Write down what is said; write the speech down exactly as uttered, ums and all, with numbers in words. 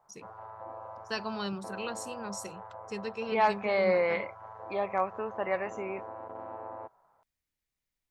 Sí. O sea, como demostrarlo así, no sé. Siento que es el ¿Y a tiempo que, y a que a vos te gustaría recibir?